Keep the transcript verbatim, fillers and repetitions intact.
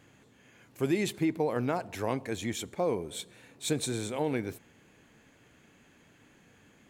For these people are not drunk as you suppose, since it is only the